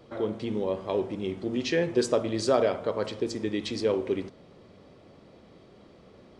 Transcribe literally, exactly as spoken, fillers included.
continuă a opiniei publice, destabilizarea capacității de decizie a autorității.